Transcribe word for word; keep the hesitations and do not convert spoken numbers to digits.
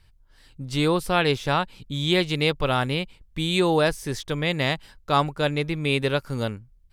जे ओह् साढ़े शा इ'यै जनेहे पराने पी ओ ऐस्स सिस्टमें नै कम्म करने दी मेद रखङन।